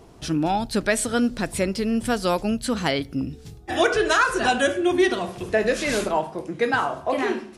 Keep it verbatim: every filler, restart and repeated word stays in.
zur besseren Patientinnenversorgung zu halten. Rote Nase, da dürfen nur wir drauf gucken. Da dürft ihr nur drauf gucken, genau. Okay. Genau.